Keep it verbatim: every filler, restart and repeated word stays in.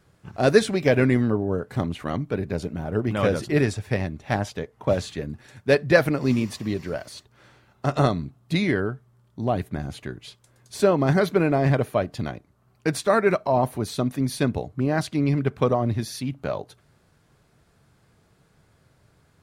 Uh, this week, I don't even remember where it comes from, but it doesn't matter because no, it, doesn't. it is a fantastic question that definitely needs to be addressed. Um, Dear Life Masters, so my husband and I had a fight tonight. It started off with something simple, me asking him to put on his seatbelt.